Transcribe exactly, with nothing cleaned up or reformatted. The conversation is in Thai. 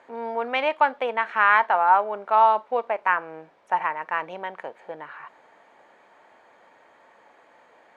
วุ้นไม่ได้กวนตีนนะคะแต่ว่าวุ้นก็พูดไปตามสถานการณ์ที่มันเกิดขึ้นนะคะ